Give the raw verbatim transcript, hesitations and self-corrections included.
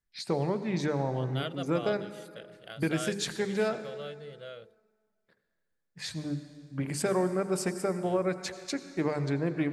İşte onu diyeceğim ama Onlar da pahalı zaten işte. Yani birisi sahibi çıkınca, bulması kolay değil, evet. şimdi bilgisayar oyunları da seksen dolara çıkacak ki bence, ne bileyim